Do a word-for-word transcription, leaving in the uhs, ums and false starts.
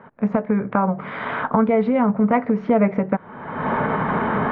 ça peut, pardon, engager un contact aussi avec cette personne.